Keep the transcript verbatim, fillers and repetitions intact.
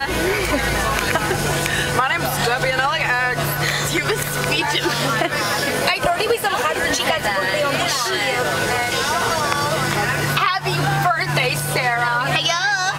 My name's Debbie and I like eggs. You have a speech in I thought he was some hundred chicas birthday on this shit. Happy birthday, Sarah. Hey, yo.